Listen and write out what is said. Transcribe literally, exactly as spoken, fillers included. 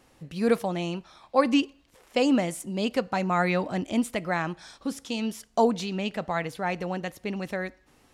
beautiful name, or the famous Makeup by Mario on Instagram, who's Kim's O G makeup artist, right? The one that's been with her